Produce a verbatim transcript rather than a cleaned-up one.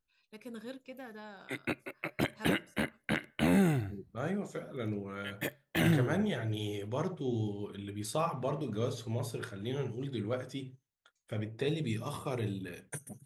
لكن غير كده ده هبل بصراحة. ايوه فعلا. و... وكمان يعني برضو اللي بيصعب برضو الجواز في مصر، خلينا نقول دلوقتي، فبالتالي بيأخر ال...